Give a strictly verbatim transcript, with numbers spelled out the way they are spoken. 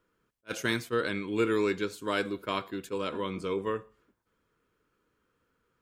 that transfer and literally just ride Lukaku till that run's over.